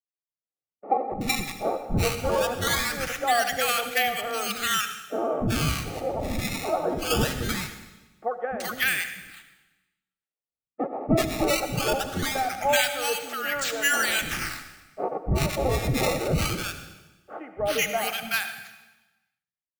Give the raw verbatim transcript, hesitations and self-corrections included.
She brought it back.